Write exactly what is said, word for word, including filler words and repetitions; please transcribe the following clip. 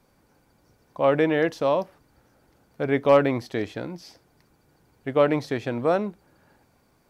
coordinates of recording stations. Recording station one,